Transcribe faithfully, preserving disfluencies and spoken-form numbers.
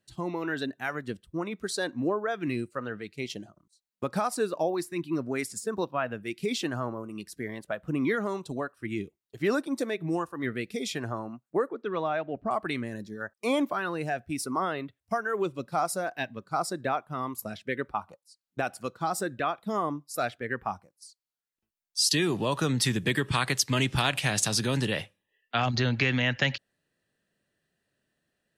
homeowners an average of twenty percent more revenue from their vacation homes. Vacasa is always thinking of ways to simplify the vacation home owning experience by putting your home to work for you. If you're looking to make more from your vacation home, work with the reliable property manager, and finally have peace of mind, partner with Vacasa at vacasa.com slash biggerpockets. That's vacasa.com slash biggerpockets. Stu, welcome to the Bigger Pockets Money Podcast. How's it going today? I'm doing good, man. Thank you.